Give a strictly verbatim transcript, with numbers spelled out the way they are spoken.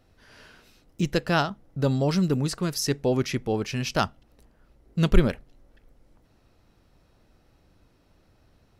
И така да можем да му искаме все повече и повече неща. Например,